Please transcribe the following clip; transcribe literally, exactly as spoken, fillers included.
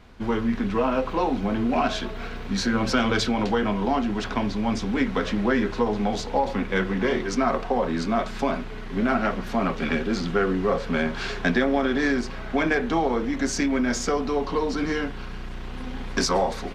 Where we can dry our clothes when we wash it. You see what I'm saying? Unless you want to wait on the laundry, which comes once a week, but you wear your clothes most often every day. It's not a party. It's not fun. We're not having fun up in here. This is very rough, man. And then what it is, when that door, if you can see when that cell door closes in here, it's awful.